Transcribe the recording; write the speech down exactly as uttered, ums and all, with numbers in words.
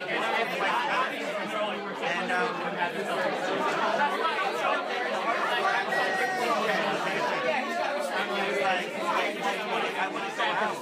And um, like, I want to go out.